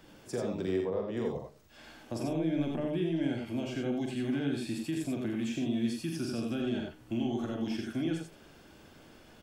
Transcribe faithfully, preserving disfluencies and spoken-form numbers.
Андрея Воробьева. Основными направлениями в нашей работе являлись, естественно, привлечение инвестиций, создание новых рабочих мест,